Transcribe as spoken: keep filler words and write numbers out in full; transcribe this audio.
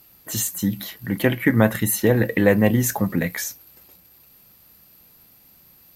En statistique, le calcul matriciel est l'analyse complexe.